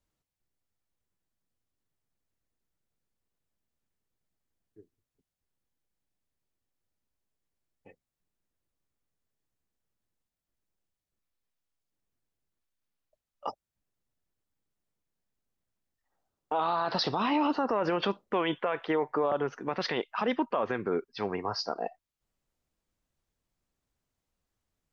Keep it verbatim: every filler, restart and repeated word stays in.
はい。ああー、確かにバイオハザードは自分ちょっと見た記憶はあるんですけど、まあ確かにハリーポッターは全部自分も見ましたね。